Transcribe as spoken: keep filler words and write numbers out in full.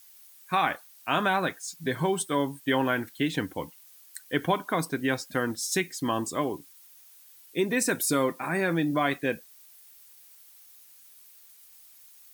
Hi, I'm Alex, the host of the Onlineification Pod, a podcast that just turned six months old. In this episode, I have invited